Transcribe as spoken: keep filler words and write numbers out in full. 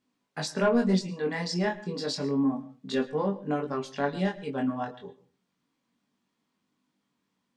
Es troba des d'Indonèsia fins a Salomó, Japó, nord d'Austràlia i Vanuatu.